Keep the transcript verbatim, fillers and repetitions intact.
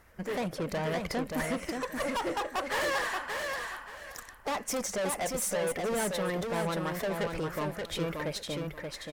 Thank you, Director. Thank you, Director. Back to today's Back episode, to today's we are joined by one of my favourite people, Jude Christian.